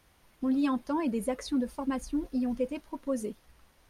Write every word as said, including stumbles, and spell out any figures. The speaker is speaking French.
On l'y entend et des actions de formation y ont été proposées.